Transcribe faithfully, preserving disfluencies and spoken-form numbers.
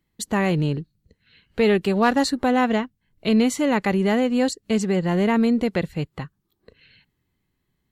está en él. Pero el que guarda su palabra, en ese la caridad de Dios es verdaderamente perfecta.